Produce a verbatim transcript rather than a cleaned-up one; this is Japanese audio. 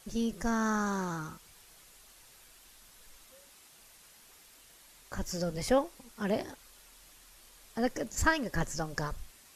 ギカカツ丼でしょあれあれ、さんいがカツ丼か。